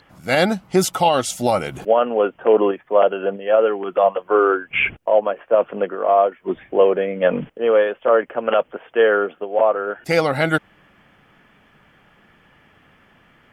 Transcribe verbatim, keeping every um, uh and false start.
Then his car's flooded. One was totally flooded and the other was on the verge. All my stuff in the garage was floating, and anyway, it started coming up the stairs, the water. Taylor Hendricks